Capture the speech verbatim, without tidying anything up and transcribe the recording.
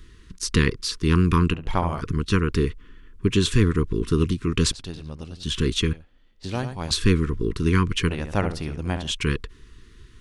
It states the unbounded power of the majority, which is favourable to the legal despotism of the legislature, is likewise favourable to the arbitrary authority of the magistrate.